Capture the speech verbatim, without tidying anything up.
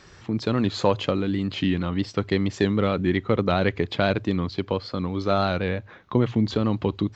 funzionano i social lì in Cina, visto che mi sembra di ricordare che certi non si possano usare, come funziona un po' tutto